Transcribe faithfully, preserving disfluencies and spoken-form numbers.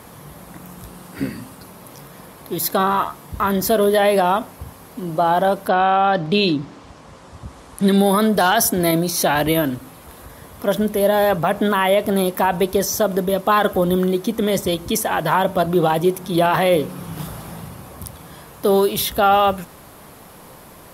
तो इसका आंसर हो जाएगा बारह का डी, मोहनदास नैमिषारण्य। प्रश्न तेरह है, भट्टनायक ने काव्य के शब्द व्यापार को निम्नलिखित में से किस आधार पर विभाजित किया है? तो इसका